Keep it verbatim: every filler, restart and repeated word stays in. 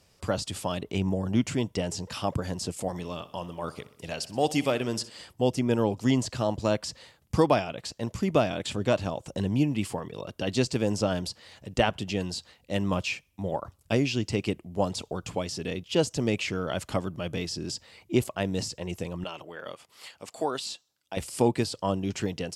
pressed to find a more nutrient-dense and comprehensive formula on the market. It has multivitamins, multi-mineral greens complex, probiotics and prebiotics for gut health, an immunity formula, digestive enzymes, adaptogens, and much more. I usually take it once or twice a day just to make sure I've covered my bases if I missed anything I'm not aware of. Of course, I focus on nutrient-dense